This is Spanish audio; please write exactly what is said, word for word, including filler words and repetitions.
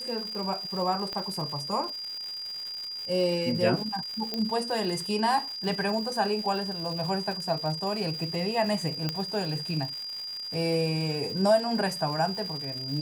que proba- probar los tacos al pastor eh, de ¿Ya? una- un puesto de la esquina. Le preguntas a alguien cuáles son los mejores tacos al pastor y el que te digan ese, el puesto de la esquina. Eh, no en un restaurante, porque